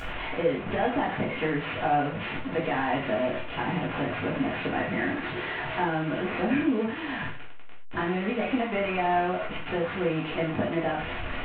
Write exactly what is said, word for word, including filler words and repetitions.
It does have pictures of the guy that I had sex with next to my parents. Um, so I'm going to be making a video this week and putting it up